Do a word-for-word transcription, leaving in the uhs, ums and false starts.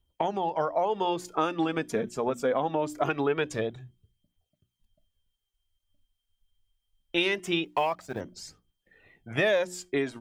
almost or almost unlimited. So let's say almost unlimited antioxidants. This is